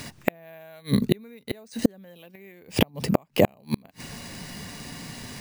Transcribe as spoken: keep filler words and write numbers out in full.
Eh, jag och Sofia mejlade ju fram och tillbaka om